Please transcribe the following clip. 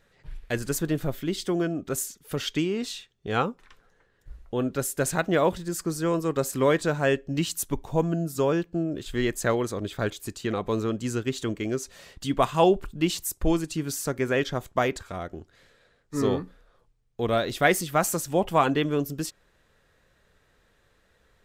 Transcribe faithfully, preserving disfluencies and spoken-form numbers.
Also das mit den Verpflichtungen, das verstehe ich, ja. Und das, das hatten ja auch die Diskussion so, dass Leute halt nichts bekommen sollten. Ich will jetzt Herr Hodes auch nicht falsch zitieren, aber so in diese Richtung ging es, die überhaupt nichts Positives zur Gesellschaft beitragen. So. Mhm. Oder ich weiß nicht, was das Wort war, an dem wir uns ein bisschen